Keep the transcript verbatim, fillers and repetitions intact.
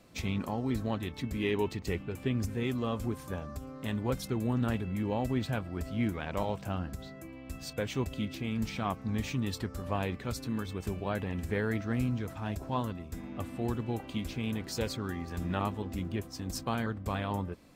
Shane always wanted to be able to take the things they love with them. And what's the one item you always have with you at all times? Special Keychain Shop mission is to provide customers with a wide and varied range of high-quality, affordable keychain accessories and novelty gifts inspired by all the